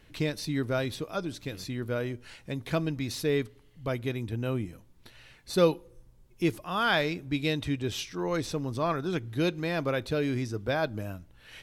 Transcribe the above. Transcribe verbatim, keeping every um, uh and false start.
can't see your value, so others can't see your value and come and be saved by getting to know you. So if I begin to destroy someone's honor, there's a good man, but I tell you he's a bad man.